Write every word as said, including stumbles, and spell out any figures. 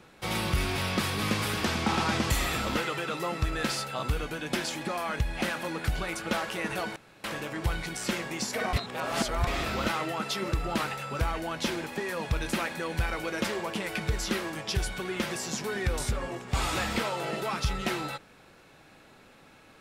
A little bit of loneliness, a little bit of disregard, handful of complaints, but I can't help that everyone can see these scars. What I want you to want, what I want you to feel, but it's like no matter what I do, I can't convince you to just believe this is real. So let go, watching you